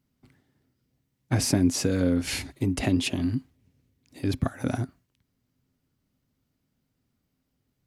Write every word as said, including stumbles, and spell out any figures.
a sense of intention is part of that.